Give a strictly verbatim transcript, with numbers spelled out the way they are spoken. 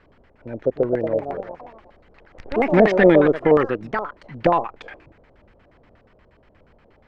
And I put the ring over it. Next, Next thing we look for is a dot. dot.